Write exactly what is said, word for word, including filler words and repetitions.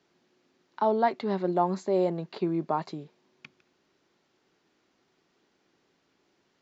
I would like to have a long stay in Kiribati